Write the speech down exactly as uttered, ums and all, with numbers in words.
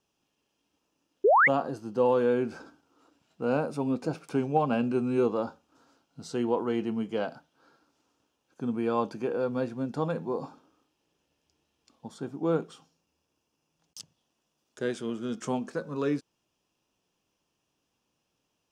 That is the diode there, so I'm going to test between one end and the other and see what reading we get. It's going to be hard to get a measurement on it, but I'll see if it works. Okay, so I was going to try and connect my leads.